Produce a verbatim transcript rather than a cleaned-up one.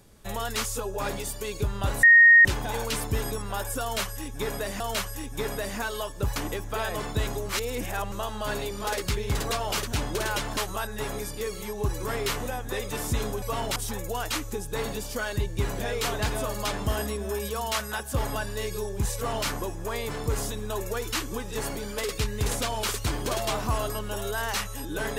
money, so while you speaking my t if you ain't speaking my tone, get the hell, get the hell off the f if I don't think on me, how my money might be wrong. Where I come, my niggas give you a grade. They just see what you want, cause they just trying to get paid. I told my money we on, I told my nigga we strong, but we ain't pushing no weight, we just be making these songs. Put my heart on the line, learn